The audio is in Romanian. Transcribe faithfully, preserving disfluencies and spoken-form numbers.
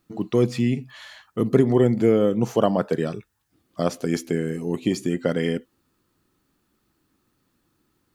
cu toții. În primul rând, nu fura material. Asta este o chestie care